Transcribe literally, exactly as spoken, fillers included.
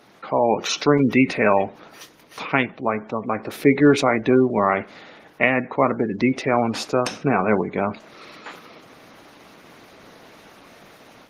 call extreme detail type, like the, like the figures I do, where I add quite a bit of detail and stuff. Now, there we go.